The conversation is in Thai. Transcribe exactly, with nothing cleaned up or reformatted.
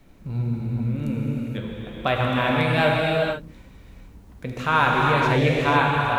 อืมเดี๋ยวไปทำงานไม่งั้นเป็นท่าที่ใช้เยี่ยงท่า